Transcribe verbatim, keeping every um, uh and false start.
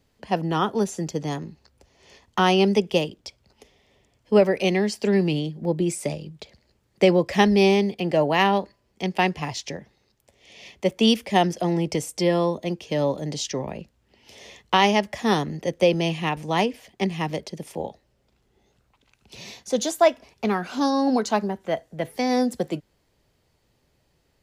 have not listened to them. I am the gate. Whoever enters through me will be saved. They will come in and go out and find pasture. The thief comes only to steal and kill and destroy. I have come that they may have life and have it to the full. So just like in our home, we're talking about the, the fence with the